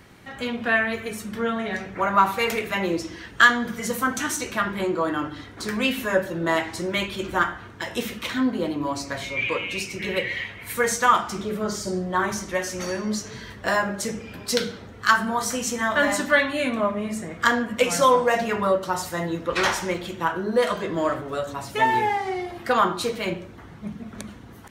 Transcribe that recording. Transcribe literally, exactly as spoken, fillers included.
in Bury is brilliant. One of our favourite venues, and there's a fantastic campaign going on to refurb the Met, to make it that, if it can be any more special, but just to give it, for a start, to give us some nicer dressing rooms, um, to, to have more seating out and there. And to bring you more music. And it's already a world-class venue, but let's make it that little bit more of a world-class venue. Come on, chip in.